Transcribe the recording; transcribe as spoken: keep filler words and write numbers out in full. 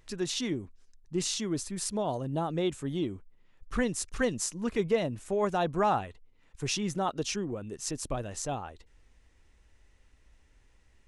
to the shoe. This shoe is too small and not made for you. Prince, prince, look again for thy bride, for she's not the true one that sits by thy side.